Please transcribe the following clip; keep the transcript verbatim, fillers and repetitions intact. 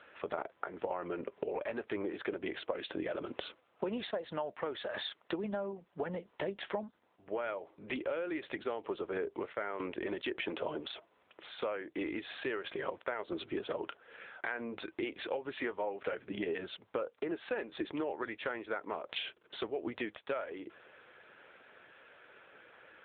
for that environment or anything that is going to be exposed to the elements. When you say it's an old process, do we know when it dates from? Well, the earliest examples of it were found in Egyptian times. So it is seriously old, thousands of years old. And it's obviously evolved over the years, but in a sense, it's not really changed that much. So what we do today